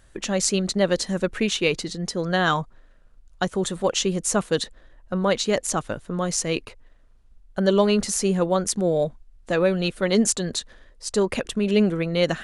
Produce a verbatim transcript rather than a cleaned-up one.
which I seemed never to have appreciated until now. I thought of what she had suffered, and might yet suffer for my sake, and the longing to see her once more, though only for an instant, still kept me lingering near the